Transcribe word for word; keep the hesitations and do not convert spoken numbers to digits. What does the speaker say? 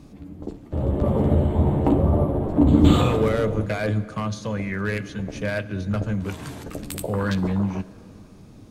I'm aware of the guy who constantly rapes in chat. There's nothing but poor and ninja.